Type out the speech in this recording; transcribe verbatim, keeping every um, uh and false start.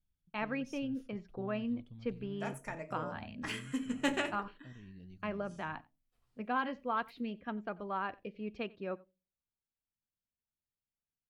Everything is going to be That's kind of fine. Cool. Oh, I love that. The goddess Lakshmi comes up a lot if you take yoga.